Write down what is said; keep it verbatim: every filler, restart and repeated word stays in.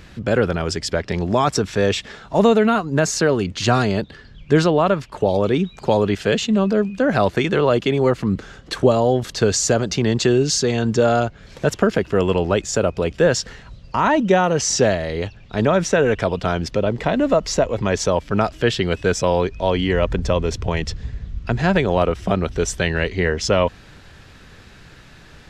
better than I was expecting. Lots of fish, although they're not necessarily giant. There's a lot of quality, quality fish. You know, they're they're healthy. They're like anywhere from twelve to seventeen inches, and uh, that's perfect for a little light setup like this. I gotta say, I know I've said it a couple times, but I'm kind of upset with myself for not fishing with this all, all year up until this point. I'm having a lot of fun with this thing right here. So